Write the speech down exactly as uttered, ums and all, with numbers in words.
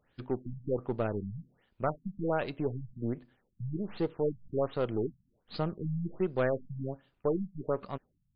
को पिक्चरको बारेमा वास्तुकला इतिहासविद गिरी शेफर्ड फ्लसरले सन् उन्नाइस सय बयासी मा पहिलो पटक